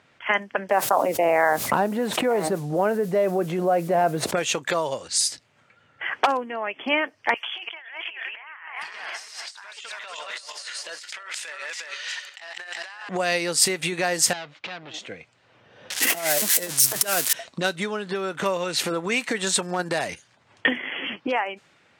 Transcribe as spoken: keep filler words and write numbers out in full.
Hence, I'm definitely there. I'm just curious, and if one of the day would you like to have a special co-host? Oh, no, I can't. I can't get ready for that. Yes, special co-host. That's perfect. And then that way, you'll see if you guys have chemistry. All right, it's done. Now, do you want to do a co-host for the week or just in one day? Yeah,